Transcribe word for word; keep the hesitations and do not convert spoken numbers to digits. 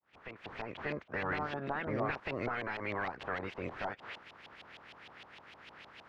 There is nothing, no naming rights or anything, so